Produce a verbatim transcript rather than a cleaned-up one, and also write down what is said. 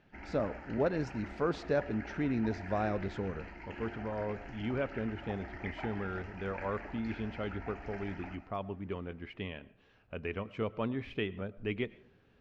So, what is the first step in treating this vile disorder? Well, first of all, you have to understand as a consumer, there are fees inside your portfolio that you probably don't understand. Uh, they don't show up on your statement. They get